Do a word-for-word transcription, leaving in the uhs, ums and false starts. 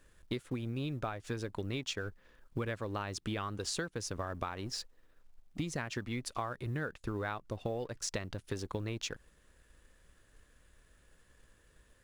If we mean by physical nature whatever lies beyond the surface of our bodies, these attributes are inert throughout the whole extent of physical nature.